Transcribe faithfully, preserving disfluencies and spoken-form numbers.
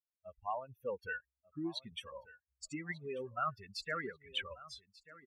A pollen filter. Cruise control. Steering wheel mounted stereo controls.